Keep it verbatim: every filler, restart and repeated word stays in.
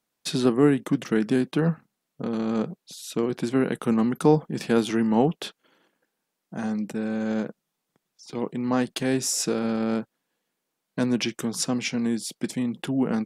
This is a very good radiator. Uh, so it is very economical. It has remote, and uh, so in my case uh, energy consumption is between two and